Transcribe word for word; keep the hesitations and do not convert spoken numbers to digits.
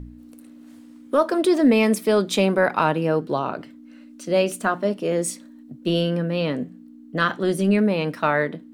Welcome to the Mansfield Chamber audio blog. Today's topic is being a man, not losing your man card,